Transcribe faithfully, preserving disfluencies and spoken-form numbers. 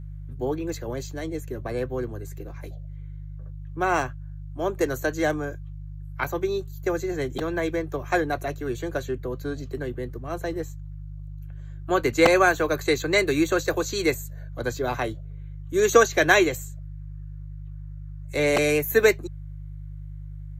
ボーリングしか応援しないんですけど、バレーボールもですけど、はい。まあ、モンテのスタジアム、遊びに来てほしいですね。いろんなイベント、春、夏、秋冬、春夏秋冬を通じてのイベント満載です。モンテ ジェイワン 昇格して初年度優勝してほしいです。私は、はい。優勝しかないです。えー、すべて、